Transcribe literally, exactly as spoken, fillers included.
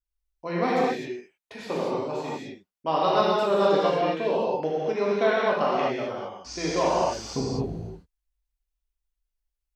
まあ、いまいちテストが難しい。まあ、な、な、それはなぜかというと、もう僕に置き換えるのが大変だからっていうのはあるんです。